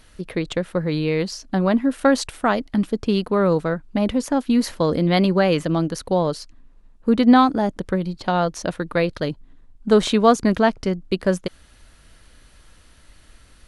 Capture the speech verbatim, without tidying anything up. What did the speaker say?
creature for her years, and when her first fright and fatigue were over, made herself useful in many ways among the squaws, who did not let the pretty child suffer greatly, though she was neglected because they